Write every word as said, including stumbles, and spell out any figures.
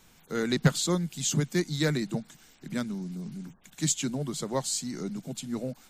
euh, les personnes qui souhaitaient y aller. Donc, eh bien, nous, nous, nous questionnons de savoir si euh, nous continuerons